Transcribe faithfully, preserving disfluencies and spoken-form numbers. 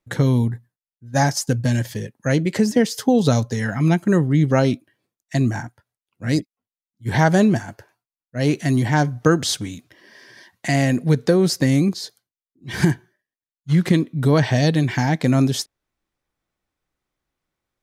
code, that's the benefit, right? Because there's tools out there. I'm not going to rewrite Nmap, right? You have Nmap, right? And you have Burp Suite. And with those things, you can go ahead and hack and understand